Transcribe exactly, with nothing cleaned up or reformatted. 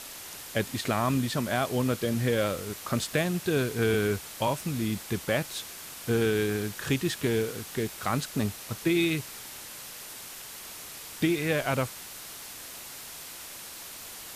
at islam ligesom er under den her konstante øh, offentlige debat, øh, kritiske øh, granskning, og det, det er der